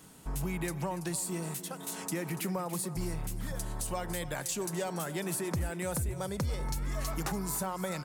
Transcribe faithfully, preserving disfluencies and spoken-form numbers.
We the run this year. Yeah, you chuma was a beer. Swag net that show be a man. You say, you say, mommy, yeah. You couldn't say, man.